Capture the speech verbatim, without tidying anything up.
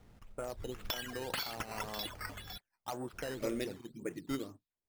estaba prestando a, a buscar el competitiva.